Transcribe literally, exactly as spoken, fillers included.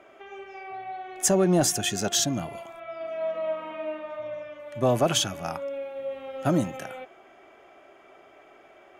Całe miasto się zatrzymało, bo Warszawa pamięta.